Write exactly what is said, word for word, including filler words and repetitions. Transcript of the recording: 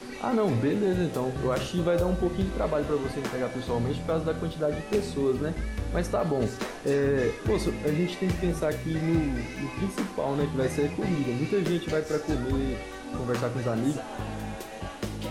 Ah não, beleza então. Eu acho que vai dar um pouquinho de trabalho para você entregar pessoalmente por causa da quantidade de pessoas, né? Mas tá bom. É, moço, a gente tem que pensar aqui no, no principal, né? Que vai ser a comida. Muita gente vai para comer, conversar com os amigos.